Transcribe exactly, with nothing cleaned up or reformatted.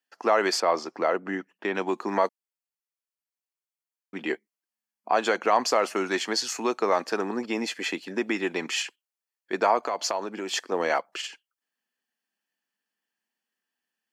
ve sazlıklar büyüklüklerine bakılmak biliyor. Ancak Ramsar Sözleşmesi sulak alan tanımını geniş bir şekilde belirlemiş ve daha kapsamlı bir açıklama yapmış.